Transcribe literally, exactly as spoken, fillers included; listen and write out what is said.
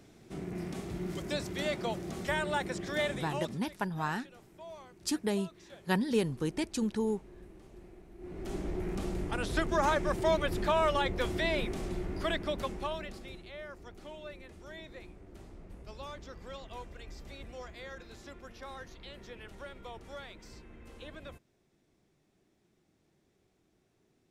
và đậm nét văn hóa. Trước đây, gắn liền với Tết Trung Thu,